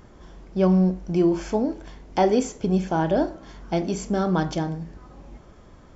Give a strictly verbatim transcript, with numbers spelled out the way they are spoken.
Yong Lew Foong Alice Pennefather and Ismail Marjan